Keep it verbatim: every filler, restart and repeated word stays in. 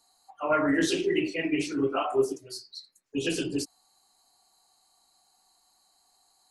However, your security can be assured without ballistic missiles. There's just a